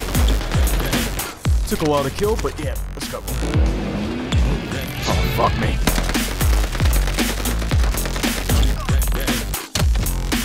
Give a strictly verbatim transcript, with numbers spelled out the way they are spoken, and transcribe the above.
Took a while to kill, but yeah, let's go. Oh, fuck me.